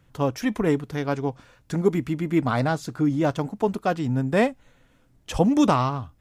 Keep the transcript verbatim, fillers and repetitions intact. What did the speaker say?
트리플 A부터 해가지고 등급이 비비비 마이너스 그 이하 정库펀드까지 있는데 전부 다